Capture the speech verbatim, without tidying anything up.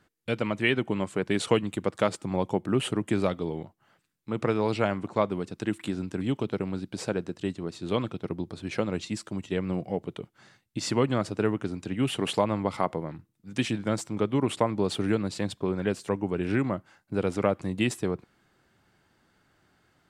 Это Матвей Докунов, и это исходники подкаста «Молоко плюс. Руки за голову». Мы продолжаем выкладывать отрывки из интервью, которые мы записали для третьего сезона, который был посвящен российскому тюремному опыту. И сегодня у нас отрывок из интервью с Русланом Вахаповым. В две тысячи двенадцатом году Руслан был осужден на семь с половиной лет строгого режима за развратные действия.